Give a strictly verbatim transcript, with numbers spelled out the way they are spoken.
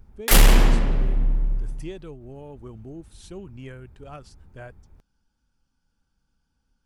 Very possibly, the theater war will move so near to us that